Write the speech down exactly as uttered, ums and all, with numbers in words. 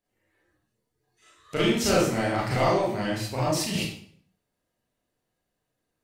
Princezné a královné z pánských